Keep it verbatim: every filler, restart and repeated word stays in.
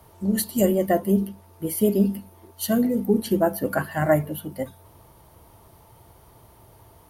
Guzti horietatik, bizirik, soilik gutxi batzuk jarraitu zuten.